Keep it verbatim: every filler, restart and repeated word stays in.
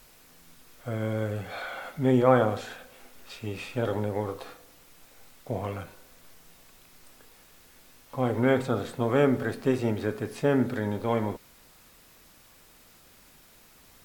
meie ajas siis järgmine kord kohale. kahekümne üheksandast novembrist esimese detsembrini toimub